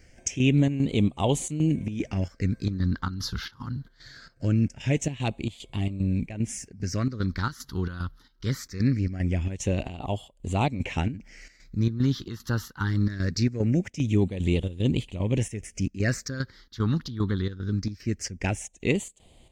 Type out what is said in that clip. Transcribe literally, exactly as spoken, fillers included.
Themen im Außen wie auch im Innen anzuschauen. Und heute habe ich einen ganz besonderen Gast oder Gästin, wie man ja heute äh, auch sagen kann. Nämlich ist das eine Jivamukti-Yoga-Lehrerin. Ich glaube, das ist jetzt die erste Jivamukti-Yoga-Lehrerin, die hier zu Gast ist.